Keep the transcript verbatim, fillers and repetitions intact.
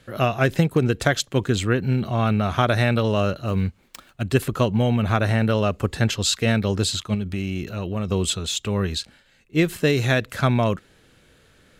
Uh, I think when the textbook is written on uh, how to handle a, um, a difficult moment, how to handle a potential scandal, this is going to be uh, one of those uh, stories. If they had come out